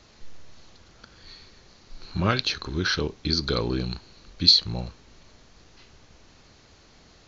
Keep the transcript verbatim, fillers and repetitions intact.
мальчик вышел из голым письмо